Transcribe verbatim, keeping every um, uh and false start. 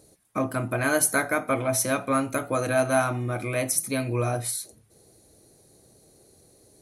El campanar destaca per la seva planta quadrada amb merlets triangulars.